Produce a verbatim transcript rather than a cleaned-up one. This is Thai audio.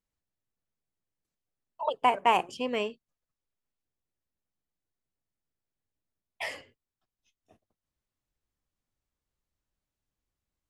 เหมือนแตะแตะใช่ไหม